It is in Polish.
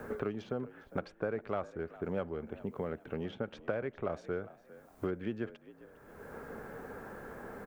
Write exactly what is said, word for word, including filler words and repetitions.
elektronicznym na cztery klasy, w którym ja byłem, technikum elektroniczne, cztery klasy, były dwie dziewczyny.